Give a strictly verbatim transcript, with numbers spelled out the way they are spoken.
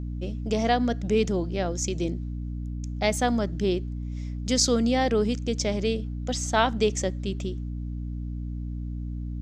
गहरा मतभेद हो गया उसी दिन। ऐसा मतभेद जो सोनिया रोहित के चेहरे पर साफ देख सकती थी।